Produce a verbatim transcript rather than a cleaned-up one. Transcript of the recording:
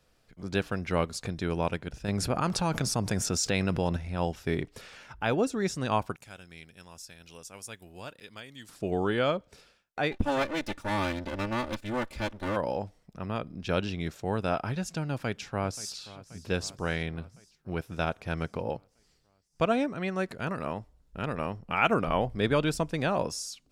different drugs can do a lot of good things, but I'm talking something sustainable and healthy. I was recently offered ketamine in Los Angeles. I was like, what? Am I in Euphoria? I politely declined, and I'm not, if you are a ket girl, I'm not judging you for that. I just don't know if I trust, I trust this trust, brain with that chemical. But I am, I mean, like, I don't know. I don't know. I don't know. Maybe I'll do something else.